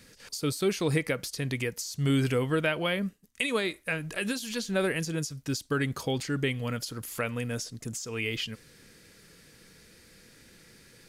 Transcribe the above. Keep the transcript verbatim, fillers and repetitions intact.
So social hiccups tend to get smoothed over that way. Anyway, uh, this was just another incidence of this birding culture being one of sort of friendliness and conciliation.